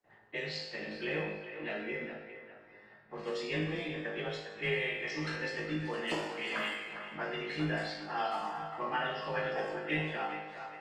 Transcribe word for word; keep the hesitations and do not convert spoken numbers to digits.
es el empleo y la vivienda. Por consiguiente, iniciativas que, que surgen de este tipo en el que van dirigidas a formar a los jóvenes de Fuenteventura